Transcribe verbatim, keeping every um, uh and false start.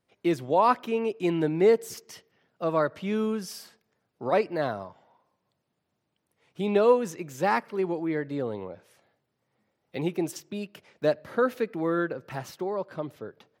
is walking in the midst of our pews right now. He knows exactly what we are dealing with. And he can speak that perfect word of pastoral comfort